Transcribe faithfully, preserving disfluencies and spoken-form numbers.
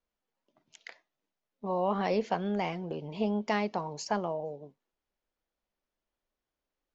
我喺粉嶺聯興街盪失路